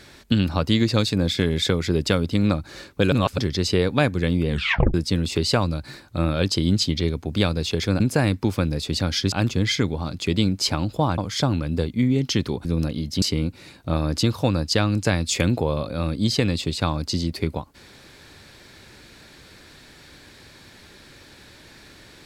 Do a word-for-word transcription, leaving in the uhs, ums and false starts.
嗯，好，第一个消息呢是首尔市的教育厅呢，为了防止这些外部人员进入学校呢，呃，而且引起这个不必要的学生呢，在部分的学校实现安全事故哈，决定强化上门的预约制度，呢已经行，呃，今后呢将在全国呃一线的学校积极推广。